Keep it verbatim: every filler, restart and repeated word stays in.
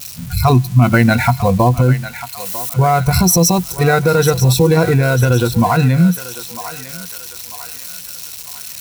خلط ما بين الحق والباطل، وتخصصت إلى درجة وصولها إلى درجة معلم